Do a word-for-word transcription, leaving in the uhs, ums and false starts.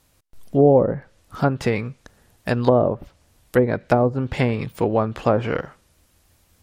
War, hunting, and love bring a thousand pains for one pleasure.